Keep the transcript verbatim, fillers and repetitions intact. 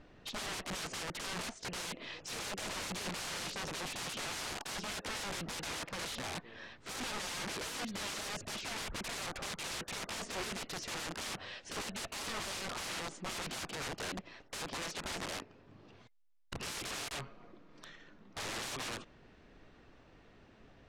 She mechanism to investigate certain violations of international law as recommended by the Commissioner. Furthermore, we urge the Special Rapporteur on Torture to request a visit to Sri Lanka so we get all the claims not documented. Thank you, Mister President.